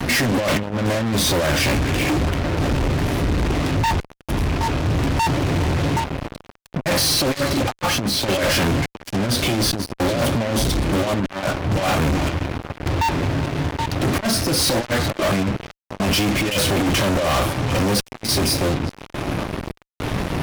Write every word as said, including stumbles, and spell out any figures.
Action button in the menu selection. Next, select the option selection. In this case, is the leftmost one dot button. Press the select button on the G P S when you turned off. In this case, it's the